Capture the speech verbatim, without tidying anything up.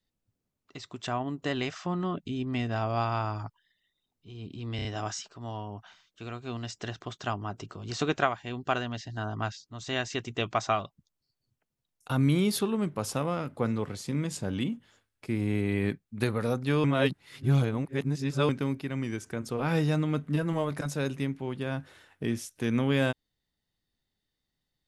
escuchaba un teléfono y me daba, y, y me daba así como, yo creo que un estrés postraumático. Y eso que trabajé un par de meses nada más. No sé si a ti te ha pasado. A mí solo me pasaba cuando recién me salí, que de verdad yo, ay, yo "Ay, no, necesito, tengo que ir a mi descanso. Ay, ya no me, ya no me va a alcanzar el tiempo, ya, este, no voy a